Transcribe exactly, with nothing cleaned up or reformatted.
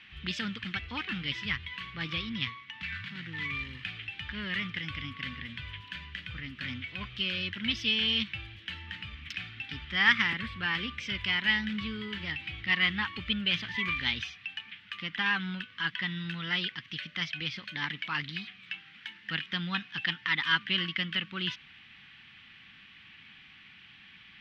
Bisa untuk empat orang guys ya, baja ini ya. Aduh, keren keren keren keren keren keren keren. Oke, permisi. Kita harus balik sekarang juga karena Upin besok sibuk guys. Kita akan mulai aktivitas besok dari pagi. Pertemuan akan ada apel di kantor polisi.